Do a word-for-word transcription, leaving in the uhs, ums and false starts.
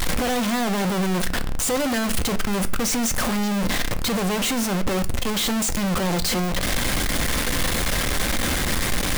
But I have, I believe, said enough to prove Pussy's claim to the virtues of both patience and gratitude.